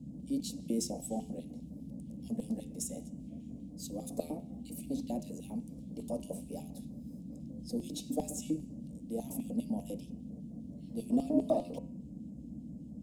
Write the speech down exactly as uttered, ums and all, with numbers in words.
each base of one hundred, one hundred percent. So after you finish that exam, the cutoff will be out. So each university, they have your name already. They will now look at it.